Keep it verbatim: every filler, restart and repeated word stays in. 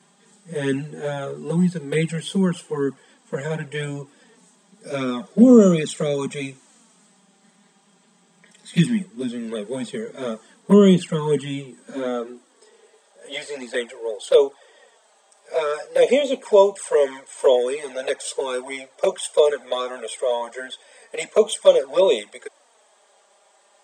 And uh, Louis is a major source for, for how to do uh, horary astrology. Excuse me, losing my voice here. Uh, horary astrology um, using these ancient rules. So, uh, now here's a quote from Froley in the next slide, where he pokes fun at modern astrologers, and he pokes fun at Lilly because